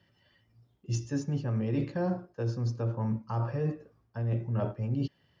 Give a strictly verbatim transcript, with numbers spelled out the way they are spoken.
Ist es nicht Amerika, das uns davon abhält, eine unabhängige